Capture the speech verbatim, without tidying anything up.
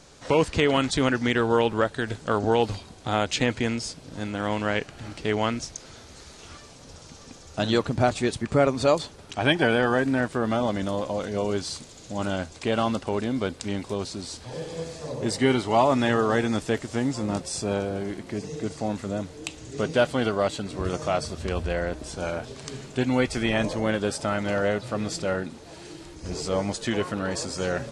Both K one two hundred meter world record or world uh, champions in their own right in K ones. And your compatriots be proud of themselves? I think they're, they're right in there for a medal. I mean, you always want to get on the podium, but being close is is good as well. And they were right in the thick of things, and that's uh, good good form for them. But definitely the Russians were the class of the field there. It uh, didn't wait to the end to win it this time. They were out from the start. There's almost two different races there.